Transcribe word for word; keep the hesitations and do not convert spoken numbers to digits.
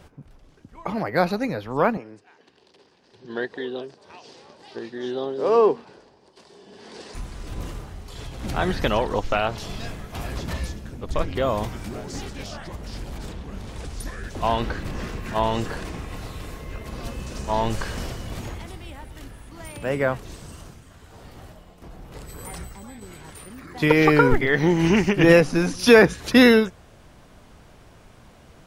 Oh my gosh, that thing is running. Mercury's on. Mercury's on. Oh! I'm just gonna ult real fast. But fuck y'all. Onk. Onk. Onk. There you go. Dude, this is just too